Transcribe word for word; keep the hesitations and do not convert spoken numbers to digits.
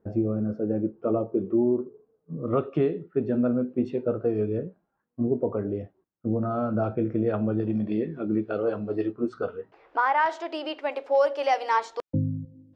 हो न सजा कि तालाब के दूर रख के फिर जंगल में पीछे करते हुए गए, उनको पकड़ लिया। गुनाह दाखिल के लिए अंबाझरी में दिए, अगली कार्रवाई अंबाझरी पुलिस कर रही है। महाराष्ट्र टीवी चौबीस के लिए अविनाश